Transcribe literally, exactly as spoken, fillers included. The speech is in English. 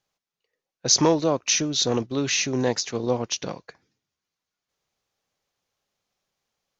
A small dog chews on a blue chew next to a large dog.